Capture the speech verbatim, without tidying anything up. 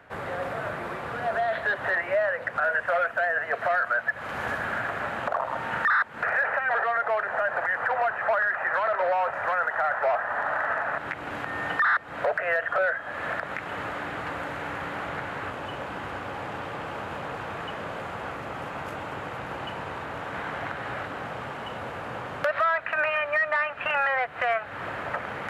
We have access to the attic on this other side of the apartment. This time we're going to go this time. We have too much fire. She's running the wall. She's running the cock block. Okay, that's clear. Woodlawn Command, you're nineteen minutes in.